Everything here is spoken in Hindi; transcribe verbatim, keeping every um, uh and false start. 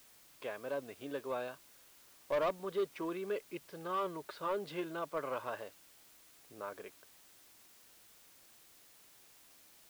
कैमरा नहीं लगवाया और अब मुझे चोरी में इतना नुकसान झेलना पड़ रहा है। नागरिक।